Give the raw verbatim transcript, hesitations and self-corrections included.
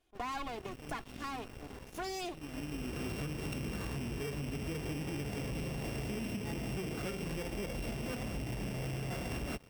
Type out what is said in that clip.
ได้เลยเดี๋ยวจัดให้ฟรี